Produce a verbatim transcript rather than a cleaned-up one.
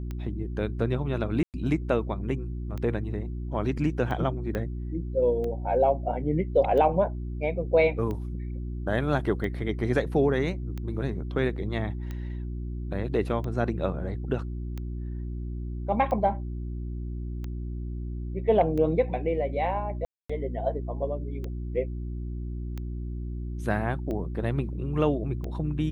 hình như tớ, tớ nhớ không nhớ là Little Quảng Ninh, nó tên là như thế, hoặc Little Hạ Long gì đấy. Little Hạ Long, ở như Little Hạ Long á, nghe quen quen. Ừ. Đấy là kiểu cái cái cái, cái dãy phố đấy mình có thể thuê được cái nhà đấy để cho gia đình ở ở đấy cũng được. Có mắc không ta? Như cái lần gần nhất bạn đi là giá cho gia đình ở thì khoảng bao nhiêu một đêm? Giá của cái đấy mình cũng lâu mình cũng không đi